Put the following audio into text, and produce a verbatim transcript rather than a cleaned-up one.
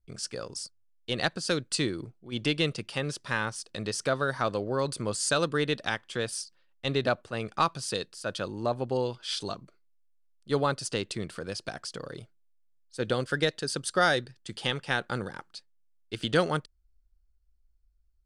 skills. In episode two, we dig into Ken's past and discover how the world's most celebrated actress ended up playing opposite such a lovable schlub. You'll want to stay tuned for this backstory. So don't forget to subscribe to CamCat Unwrapped. If you don't want to